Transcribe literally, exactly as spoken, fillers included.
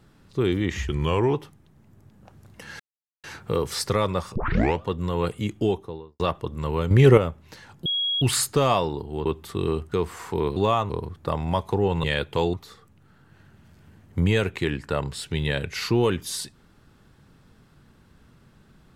той вещи народ в странах западного и около западного мира устал вот план, там Макрон меняет Олд, Меркель там сменяет Шольц.